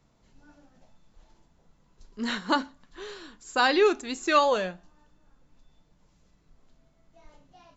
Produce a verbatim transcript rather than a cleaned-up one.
салют веселые